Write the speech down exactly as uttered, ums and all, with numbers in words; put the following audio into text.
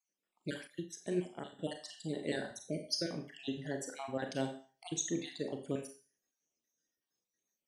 Nach Kriegsende arbeitete er als Boxer und Gelegenheitsarbeiter und studierte etwas